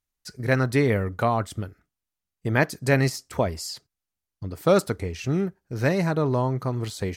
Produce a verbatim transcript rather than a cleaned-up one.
Grenadier Guardsmen. He met Dennis twice. On the first occasion, they had a long conversation